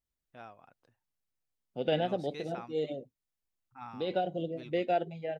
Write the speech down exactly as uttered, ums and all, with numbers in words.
क्या बात है। होता है ना मैं ऐसा बहुत उसके से बार साम कि हाँ, बेकार खुल गया, बिल्कुल। बेकार में यार